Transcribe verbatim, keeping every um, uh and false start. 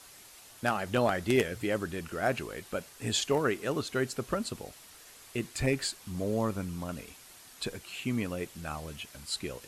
Now, I have no idea if he ever did graduate, but his story illustrates the principle. It takes more than money to accumulate knowledge and skill.